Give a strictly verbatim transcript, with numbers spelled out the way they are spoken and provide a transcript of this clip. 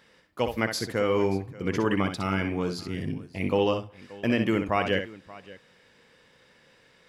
Gulf of Mexico, the majority of my time was in Angola, and then doing project